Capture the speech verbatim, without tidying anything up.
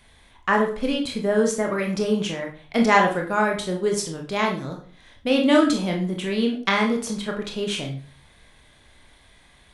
out of pity to those that were in danger, and out of regard to the wisdom of Daniel, made known to him the dream and its interpretation.